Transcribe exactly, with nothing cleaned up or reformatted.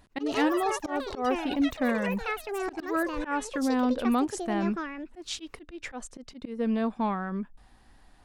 And the animals loved Dorothy in turn, for the word passed around amongst them that she could be trusted to do them no harm.